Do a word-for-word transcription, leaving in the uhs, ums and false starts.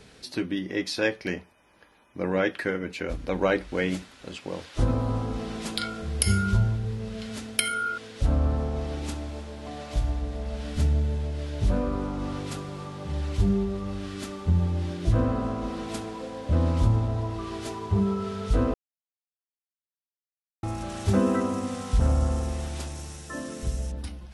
to be exactly the right curvature, the right way as well.